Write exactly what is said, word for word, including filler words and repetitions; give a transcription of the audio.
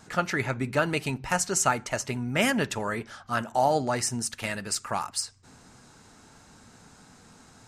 country have begun making pesticide testing mandatory on all licensed cannabis crops.